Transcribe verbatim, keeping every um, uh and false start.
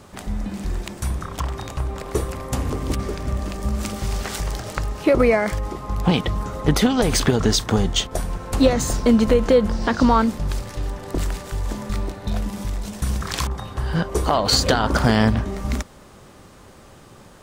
Here we are. Wait, the Two Lakes built this bridge. Yes, indeed they did. Now come on. Oh, Star Clan.